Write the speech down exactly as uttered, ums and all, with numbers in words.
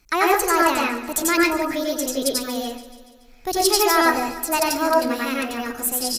I offered to lie down, that he might more conveniently reach my ear. But he chose rather to let me hold him in my hand during our conversation.